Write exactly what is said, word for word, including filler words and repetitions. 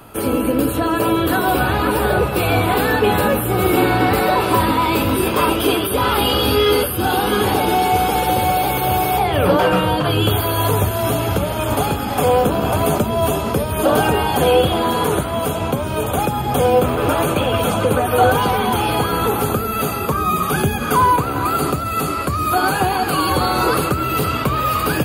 지금처럼 너와 함께하면 tonight I can die in this moment forever young forever young forever young